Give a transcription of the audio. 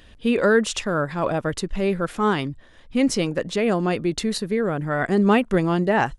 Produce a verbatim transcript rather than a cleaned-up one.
He urged her, however, to pay her fine, hinting that jail might be too severe on her and might bring on death.